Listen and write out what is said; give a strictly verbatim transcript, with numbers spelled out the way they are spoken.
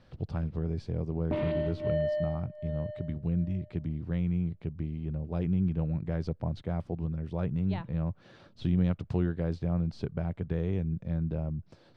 Multiple times where they say, oh, the weather's going to be this way, and it's not. You know, it could be windy, it could be raining, it could be, you know, lightning. You don't want guys up on scaffold when there's lightning. Yeah. You know, so you may have to pull your guys down and sit back a day and and um,